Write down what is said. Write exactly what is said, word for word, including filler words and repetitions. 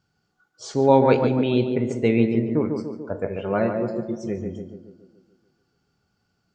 Слово имеет представитель Турции, который желает выступить с разъяснением.